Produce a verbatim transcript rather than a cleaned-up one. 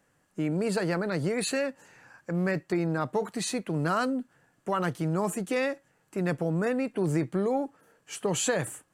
Η μίζα για μένα γύρισε με την απόκτηση του Ναν που ανακοινώθηκε την επομένη του διπλού στο ΣΕΦ.